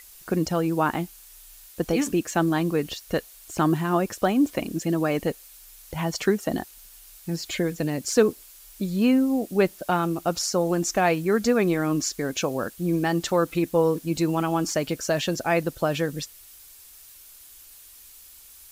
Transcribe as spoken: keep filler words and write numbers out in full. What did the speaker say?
Couldn't tell you why. But they yeah. speak some language that somehow explains things in a way that has truth in it. There's truth in it. So you, with um, Of Soul and Sky, you're doing your own spiritual work. You mentor people. You do one-on-one psychic sessions. I had the pleasure of